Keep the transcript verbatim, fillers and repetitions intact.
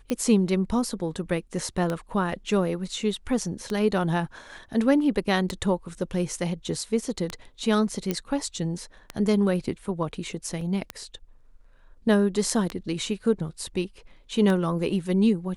It seemed impossible to break the spell of quiet joy which his presence laid on her, and when he began to talk of the place they had just visited, she answered his questions, and then waited for what he should say next. No, decidedly she could not speak. She no longer even knew what